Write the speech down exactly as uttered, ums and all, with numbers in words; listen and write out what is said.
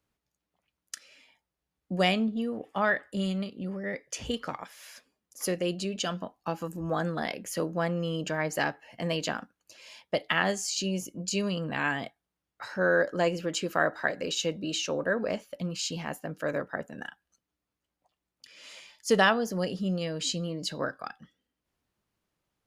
When you are in your takeoff, so they do jump off of one leg, so one knee drives up and they jump. But as she's doing that, her legs were too far apart. They should be shoulder width, and she has them further apart than that. So that was what he knew she needed to work on.